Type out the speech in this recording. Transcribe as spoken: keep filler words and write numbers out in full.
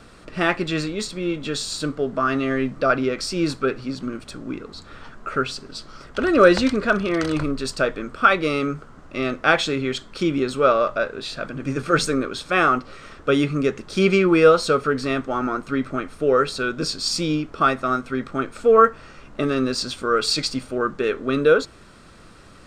packages. It used to be just simple binary .exes, but he's moved to wheels. Curses. But anyways, you can come here and you can just type in Pygame, and actually here's Kiwi as well. Uh, it just happened to be the first thing that was found. But you can get the Kiwi wheel. So for example, I'm on three point four, so this is C Python three point four, and then this is for a sixty-four bit Windows.